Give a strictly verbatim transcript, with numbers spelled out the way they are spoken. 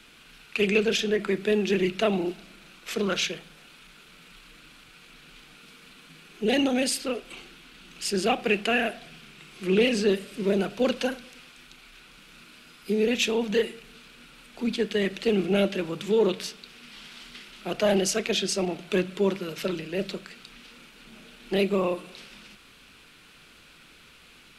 Kaj gledaše nekoj penđeri i tamo frlaše. Na jedno mjesto se zapre taja, vleze v ena porta i mi reče ovde kućata je pten vnatre vo dvorot, a taja ne sakaše samo pred porta da frli letok, nego